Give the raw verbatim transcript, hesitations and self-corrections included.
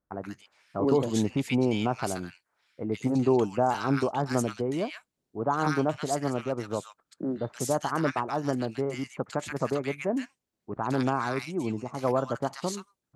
على دي، لو قُل تقصد إن تاني. في في اتنين اتنين مثلًا مثلًا الاتنين الاتنين دول ده دول ده عنده عنده أزمة أزمة مادية، مادية وده وده عنده عنده نفس نفس الأزمة الأزمة المادية المادية بالضبط، بالضبط، إمم. بس بس ده ده اتعامل اتعامل مع مع الأزمة الأزمة المادية المادية دي دي بشكل بشكل طبيعي طبيعي جدًا، جدًا واتعامل واتعامل معاها معاها عادي، عادي وإن دي وإن دي حاجة حاجة واردة واردة تحصل، تحصل